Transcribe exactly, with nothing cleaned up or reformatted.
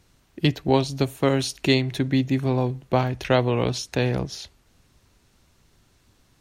It was the first game to be developed by Traveller's Tales.